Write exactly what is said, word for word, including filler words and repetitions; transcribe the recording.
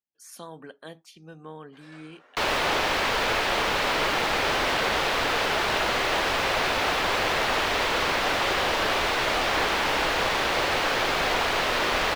semble intimement lié à